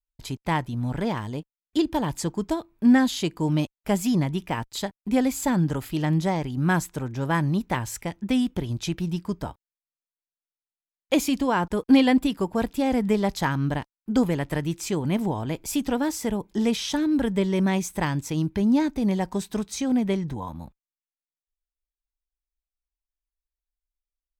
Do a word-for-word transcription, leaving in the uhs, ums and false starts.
città di Monreale, il Palazzo Coutot nasce come casina di caccia di Alessandro Filangieri Mastro Giovanni Tasca dei Principi di Coutot. È situato nell'antico quartiere della Ciambra, dove la tradizione vuole si trovassero le chambre delle maestranze impegnate nella costruzione del Duomo.